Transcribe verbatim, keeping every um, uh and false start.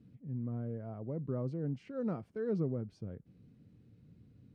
in my uh, web browser, and sure enough, there is a website.